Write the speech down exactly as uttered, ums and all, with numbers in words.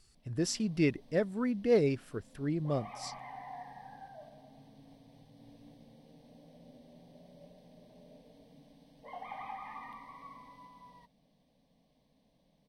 and this he did every day for three months.